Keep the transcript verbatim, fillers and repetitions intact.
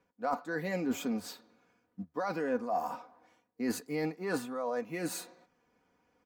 Doctor Henderson's brother-in-law is in Israel, and his